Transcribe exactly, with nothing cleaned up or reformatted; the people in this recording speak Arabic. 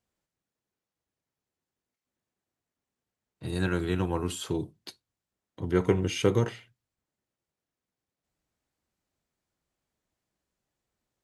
عينين رجلين ومالوش صوت، وبياكل من الشجر.